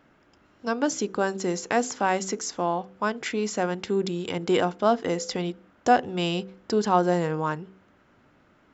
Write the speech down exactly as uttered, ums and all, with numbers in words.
Number Sequence is S five six four one three seven two D and date of birth is twenty third May two thousand and one